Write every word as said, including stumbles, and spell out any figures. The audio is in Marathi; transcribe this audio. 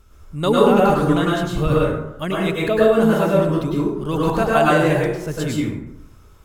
नऊ लाख रुग्णांची भर आणि एकावन्न हजार मृत्यू रोखता आले आहेत. सचिव